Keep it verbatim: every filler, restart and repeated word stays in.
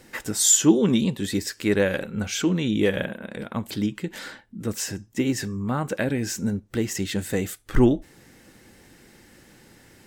dat Sony, dus eerst een keer uh, naar Sony uh, aan het leaken, dat ze deze maand ergens een PlayStation vijf Pro